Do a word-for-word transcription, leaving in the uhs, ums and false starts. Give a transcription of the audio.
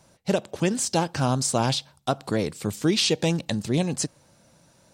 Hit up quince.com slash upgrade for free shipping and three hundred sixty